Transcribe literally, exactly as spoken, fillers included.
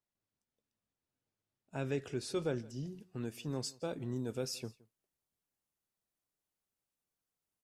Avec le Sovaldi, on ne finance pas une innovation.